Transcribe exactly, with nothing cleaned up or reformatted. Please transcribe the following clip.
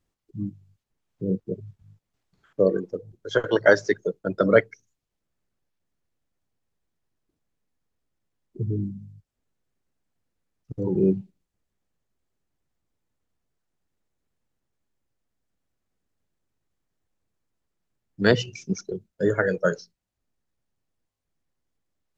مم. اختار انت انت شكلك عايز تكتب فانت مركز. مم. مم. ماشي، مش مشكلة، اي حاجة انت عايزها.